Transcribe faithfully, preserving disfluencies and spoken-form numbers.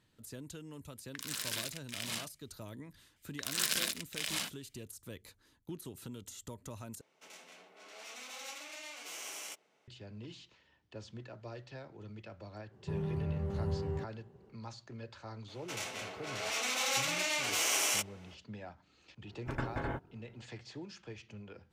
Patientinnen und Patienten zwar weiterhin eine Maske tragen, für die Angestellten fällt die Pflicht jetzt weg. Gut so, findet Doktor Heinz. Ja nicht, dass Mitarbeiter oder Mitarbeiterinnen in Praxen keine Maske mehr tragen sollen oder können. Die müssen es nur nicht mehr. Und ich denke gerade in der Infektionssprechstunde